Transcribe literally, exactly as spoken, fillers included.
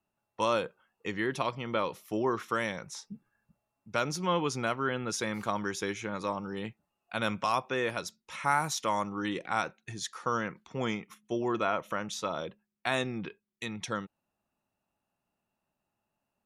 But if you're talking about for France, Benzema was never in the same conversation as Henry, and Mbappe has passed Henry at his current point for that French side, and in terms